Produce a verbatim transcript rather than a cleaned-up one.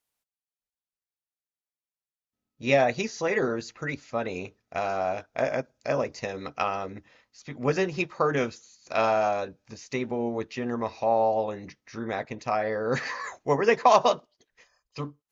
Yeah, Heath Slater is pretty funny. Uh, I, I I liked him. Um, sp- wasn't he part of uh the stable with Jinder Mahal and Drew McIntyre? What were they called?